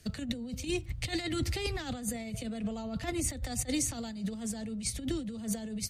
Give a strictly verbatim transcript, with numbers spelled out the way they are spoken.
کردووتی کە لە لووتکەی ناڕەزایەتیە بەربڵاوەکانی سەرتاسەری ساڵانی دوو هەزار و بیست و دوو و دوو هەزار و بیست